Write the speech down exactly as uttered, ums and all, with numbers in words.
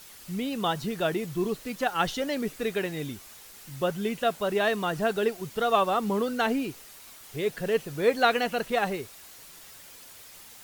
मी माझी गाडी दुरुस्तीच्या आशेने मिस्त्रीकडे नेली, बदलीचा पर्याय माझ्या गळी उतरवावा म्हणून नाही. हे खरेच वेड लागण्यासारखे आहे.